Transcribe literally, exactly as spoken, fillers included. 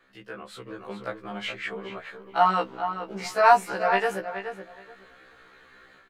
ten osobní kontakt na našich showroomech. A když se vás, Davide,